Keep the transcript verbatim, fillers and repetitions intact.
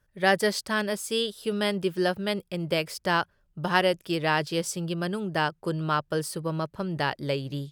ꯔꯥꯖꯁꯊꯥꯟ ꯑꯁꯤ human development indexed ꯚꯥꯔꯠꯀꯤ ꯔꯥꯖ꯭ꯌꯁꯤꯡꯒꯤ ꯃꯅꯨꯡꯗ ꯀꯨꯟꯃꯥꯄꯜ ꯁꯨꯕ ꯃꯐꯝꯗ ꯂꯩꯔꯤ꯫